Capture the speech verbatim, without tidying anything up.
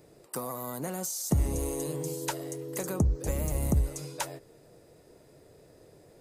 Ko nalasing kagabi